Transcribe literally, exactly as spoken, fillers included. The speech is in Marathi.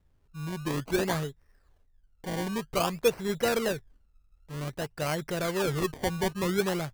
मी भेटलो नाही, कारण मी काम तर स्वीकारलंय, पण आता काय करावं हेच समजत नाहीये मला.